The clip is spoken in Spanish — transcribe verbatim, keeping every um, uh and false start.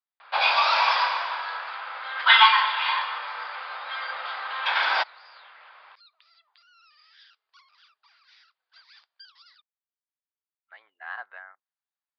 No hay nada.